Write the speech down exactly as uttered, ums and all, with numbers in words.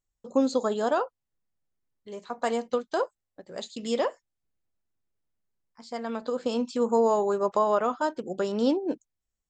تكون صغيرة اللي يتحط عليها التورتة، ما تبقاش كبيرة، عشان لما تقفي انتي وهو وبابا وراها تبقوا باينين